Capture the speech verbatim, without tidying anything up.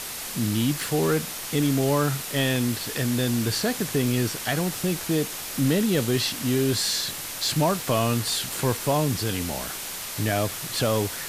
need for it anymore. And and then the second thing is, I don't think that many of us use smartphones for phones anymore. You know, so